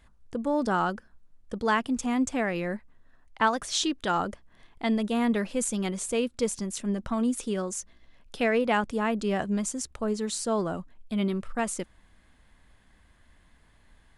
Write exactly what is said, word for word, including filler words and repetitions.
the Bulldog, the Black and Tan Terrier, Alex Sheepdog, and the gander hissing at a safe distance from the pony's heels, carried out the idea of Missus Poyser's solo in an impressive